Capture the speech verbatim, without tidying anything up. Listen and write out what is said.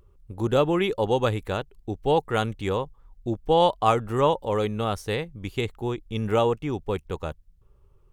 গোদাৱৰী অৱবাহিকাত উপ-ক্ৰান্তীয় উপ-আৰ্দ্ৰ অৰণ্য আছে, বিশেষকৈ ইন্দ্ৰাৱতী উপত্যকাত।